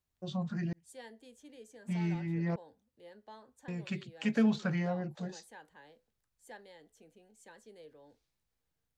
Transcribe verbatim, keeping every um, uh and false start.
Y, eh, ¿qué, qué te gustaría ver, pues?